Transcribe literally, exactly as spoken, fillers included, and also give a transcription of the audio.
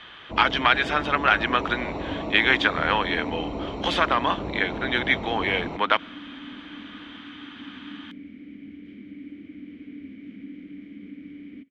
아주 많이 산 사람은 아니지만 그런 얘기가 있잖아요. 예, 뭐 호사다마, 예, 그런 얘기도 있고, 예, 뭐 나.